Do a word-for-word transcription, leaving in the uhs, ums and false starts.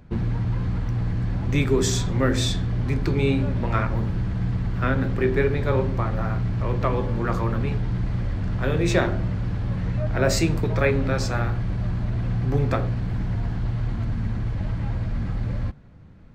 Digos, Mers, dito mi mangaon. Ha, nag-prepare mi karon para taon-taon mula ka nami. Ano ni siya? alas singko treinta sa buntag.